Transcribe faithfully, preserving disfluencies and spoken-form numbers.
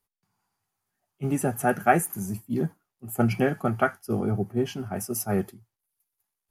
In dieser Zeit reiste sie viel und fand schnell Kontakt zur europäischen High Society.